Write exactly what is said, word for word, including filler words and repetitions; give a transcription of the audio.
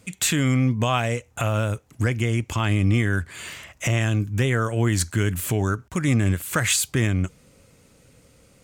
tune by a reggae pioneer, and they are always good for putting a fresh spin